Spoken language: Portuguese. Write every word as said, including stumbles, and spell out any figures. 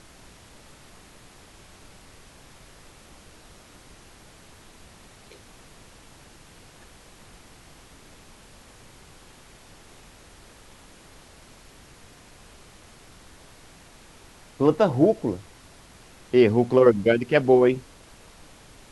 Planta rúcula. E rúcula orgânica é boa, hein?